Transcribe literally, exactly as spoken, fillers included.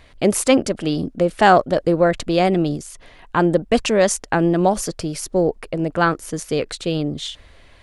Instinctively, they felt that they were to be enemies, and the bitterest animosity spoke in the glances they exchanged.